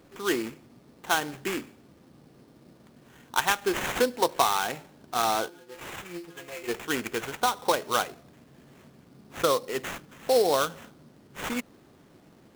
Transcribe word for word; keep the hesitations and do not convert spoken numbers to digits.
three times b. I have to simplify uh, the c to the negative three because it's not quite right. So it's four c